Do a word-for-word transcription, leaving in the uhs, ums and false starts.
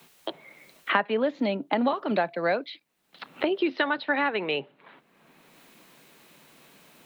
Happy listening, and welcome, Doctor Roach. Thank you so much for having me.